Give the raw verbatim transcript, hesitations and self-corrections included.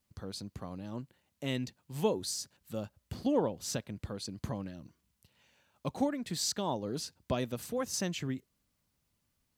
person pronoun, and vos, the plural second person pronoun. According to scholars, by the fourth century